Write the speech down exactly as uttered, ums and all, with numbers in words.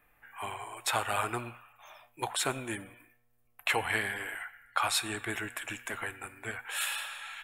어, 잘 아는 목사님 교회에 가서 예배를 드릴 때가 있는데